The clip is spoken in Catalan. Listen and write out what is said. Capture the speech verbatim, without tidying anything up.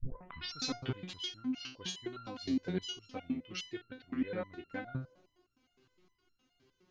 Aquestes autoritzacions qüestionen els interessos de la indústria petroliera americana